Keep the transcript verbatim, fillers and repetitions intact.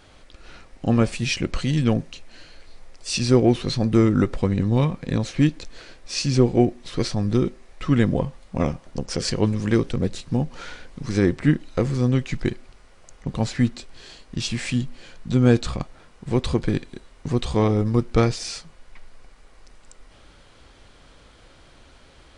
on m'affiche le prix, donc six euros soixante-deux le premier mois, et ensuite six euros soixante-deux tous les mois. Voilà, donc ça c'est renouvelé automatiquement, vous n'avez plus à vous en occuper. Donc ensuite, il suffit de mettre votre, votre mot de passe